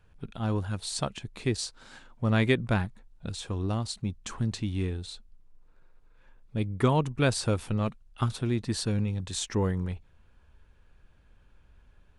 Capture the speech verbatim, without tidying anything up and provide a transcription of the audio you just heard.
but I will have such a kiss when I get back as shall last me twenty years. May God bless her for not utterly disowning and destroying me.